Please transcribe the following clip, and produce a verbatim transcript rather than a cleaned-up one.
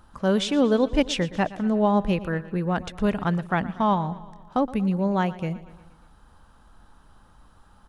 Close you a little picture cut from the wallpaper we want to put on the front hall, hoping you will like it.